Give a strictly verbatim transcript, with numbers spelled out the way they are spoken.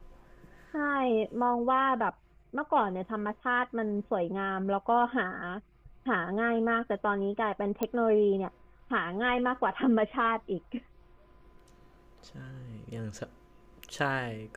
ใช่มองว่าแบบเมื่อก่อนเนี่ยธรรมชาติมันสวยงามแล้วก็หาหาง่ายมากแต่ตอนนี้กลายเป็นเทคโนโลยีเนี่ยหาง่ายมากกว่าธรรมชาติอีก ใช่อย่างสใช่